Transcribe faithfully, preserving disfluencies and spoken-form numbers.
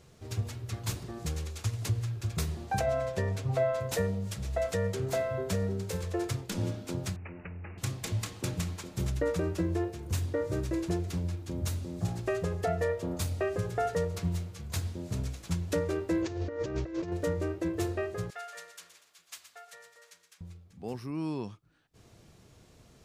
Bonjour.